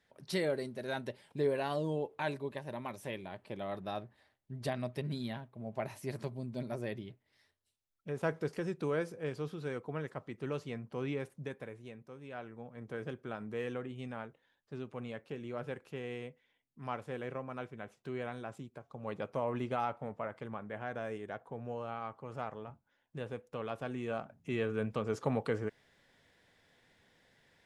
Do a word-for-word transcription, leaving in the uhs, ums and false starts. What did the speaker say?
Chévere, interesante. Le hubiera dado algo que hacer a Marcela, que la verdad ya no tenía como para cierto punto en la serie. Exacto, es que si tú ves, eso sucedió como en el capítulo ciento diez de trescientos y algo, entonces el plan del original se suponía que él iba a hacer que Marcela y Roman al final sí tuvieran la cita, como ella toda obligada, como para que el man dejara de ir a cómoda a acosarla, le aceptó la salida y desde entonces como que se